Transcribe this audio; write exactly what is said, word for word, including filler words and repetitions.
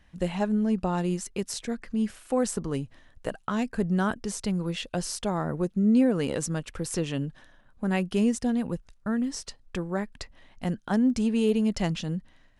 the heavenly bodies, it struck me forcibly that I could not distinguish a star with nearly as much precision when I gazed on it with earnest, direct, and undeviating attention